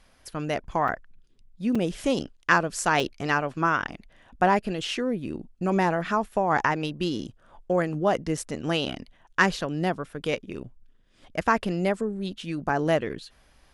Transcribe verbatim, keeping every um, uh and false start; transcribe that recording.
from that part. You may think out of sight and out of mind, but I can assure you, no matter how far I may be or in what distant land, I shall never forget you. If I can never reach you by letters,